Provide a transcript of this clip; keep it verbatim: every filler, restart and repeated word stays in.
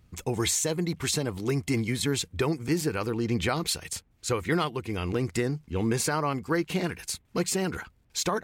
Over seventy percent of LinkedIn users don't visit other leading job sites. So if you're not looking on LinkedIn, you'll miss out on great candidates like Sandra. Start